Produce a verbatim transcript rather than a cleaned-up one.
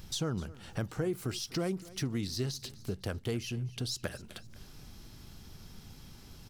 discernment, and pray for strength to resist the temptation to spend.